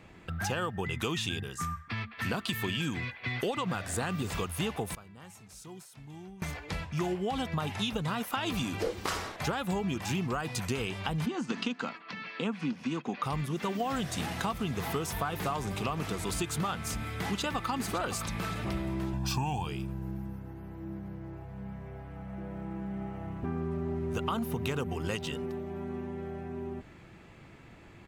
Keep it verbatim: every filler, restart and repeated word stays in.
Terrible negotiators. Lucky for you, Automac Zambia's got vehicle financing so smooth, your wallet might even high-five you. Drive home your dream ride today, and here's the kicker. Every vehicle comes with a warranty covering the first five thousand kilometers or six months, whichever comes first. Troy. The unforgettable legend.